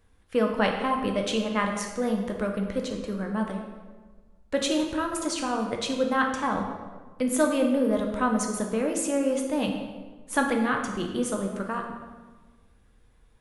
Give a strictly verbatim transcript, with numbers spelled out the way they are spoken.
feel quite happy that she had not explained the broken pitcher to her mother. But she had promised Estralla that she would not tell, and Sylvia knew that a promise was a very serious thing, something not to be easily forgotten.